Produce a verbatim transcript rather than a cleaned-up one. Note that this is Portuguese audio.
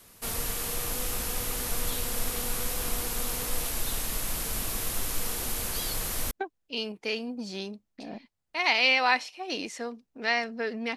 Entendi. É. É, eu acho que é isso, né, minha